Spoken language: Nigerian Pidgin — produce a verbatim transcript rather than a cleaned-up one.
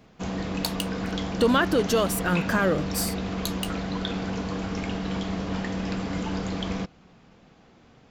tomato juice and carrot.